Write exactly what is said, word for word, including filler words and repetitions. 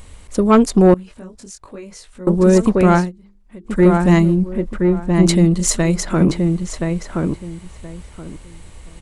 So once more he felt his quest for a worthy bride had proved vain, had proved vain, and turned his face home, turned his face home.